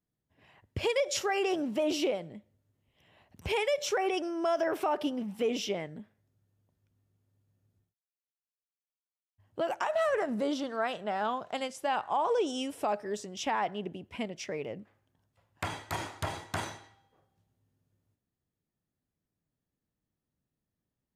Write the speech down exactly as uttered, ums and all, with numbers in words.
Penetrating vision. Penetrating motherfucking vision. Look, I'm having a vision right now, and it's that all of you fuckers in chat need to be penetrated.